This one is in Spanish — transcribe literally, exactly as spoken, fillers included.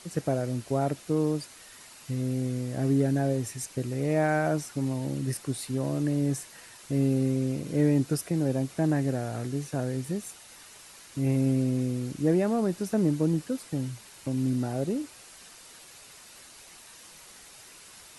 se separaron cuartos, eh, habían a veces peleas, como discusiones, eh, eventos que no eran tan agradables a veces. Eh, y había momentos también bonitos con, con mi madre.